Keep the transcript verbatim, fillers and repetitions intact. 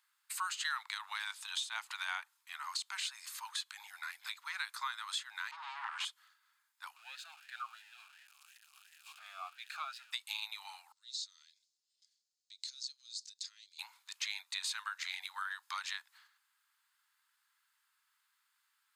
First year I'm good with. Just after that, you know, especially folks who've been here nine. Like we had a client that was here nine years that wasn't gonna renew uh, because of the annual re-sign. Because it was the timing, the Jan- December January budget.